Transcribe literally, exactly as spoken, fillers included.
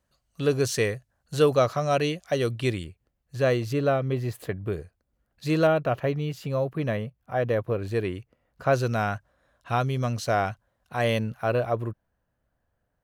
लोगोसे जौगाखांआरि आय'गगिरि जाय जिला मेजिसट्रेटबो, जिला दाथायनि सिङाव फैनाय आयदाफोर जेरै खाजोना, हा-मिमांसा, आयेन आरो आब्रुथि।